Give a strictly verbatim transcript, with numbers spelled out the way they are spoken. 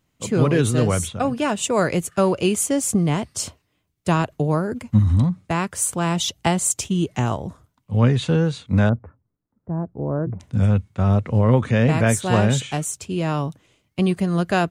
To what Oasis. Is the website? Oh, yeah, sure. It's oasisnet dot org mm-hmm. backslash S T L. oasisnet dot org. Dot, dot org. Okay, backslash, backslash S T L. And you can look up